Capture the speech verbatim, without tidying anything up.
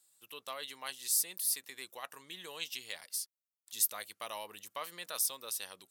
do total é de mais de cento e setenta e quatro milhões de reais. Destaque para a obra de pavimentação da Serra do